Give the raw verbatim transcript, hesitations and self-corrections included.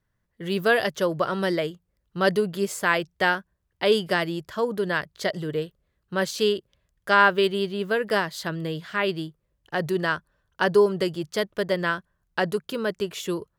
river ꯑꯆꯧꯕ ꯑꯃ ꯂꯩ, ꯃꯗꯨꯒꯤ ꯁꯥꯏꯠꯇ ꯑꯩ ꯒꯥꯔꯤ ꯊꯧꯗꯨꯅ ꯆꯠꯂꯨꯔꯦ, ꯃꯁꯤ ꯀꯥꯕꯦꯔꯤ ꯔꯤꯚꯔꯒ ꯁꯝꯅꯩ ꯍꯥꯏꯔꯤ, ꯑꯗꯨꯅ ꯑꯗꯣꯝꯗꯒꯤ ꯆꯠꯄꯗꯅ ꯑꯗꯨꯛꯀꯤ ꯃꯇꯤꯛꯁꯨ